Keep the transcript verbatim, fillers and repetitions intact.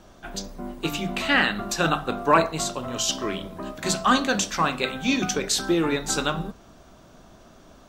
If you can, turn up the brightness on your screen, because I'm going to try and get you to experience an amazing